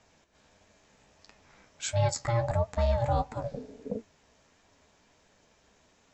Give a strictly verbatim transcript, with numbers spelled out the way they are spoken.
Шведская группа Европа.